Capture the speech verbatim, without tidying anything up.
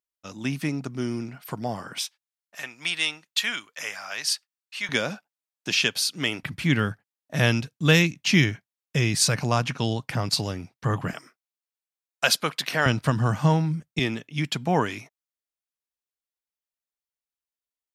uh, leaving the moon for Mars and meeting two A Is, Hugo, the ship's main computer, and Lei Chu, a psychological counseling program. I spoke to Karen from her home in Utebori.